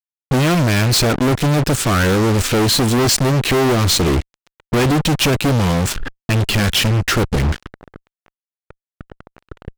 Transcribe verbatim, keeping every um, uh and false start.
The young man sat looking at the fire with a face of listening curiosity, ready to check him off and catch him tripping.